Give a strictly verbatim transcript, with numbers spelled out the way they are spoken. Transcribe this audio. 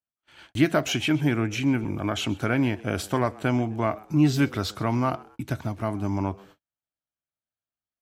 Dieta przeciętnej rodziny na naszym terenie sto lat temu była niezwykle skromna i tak naprawdę monotonna.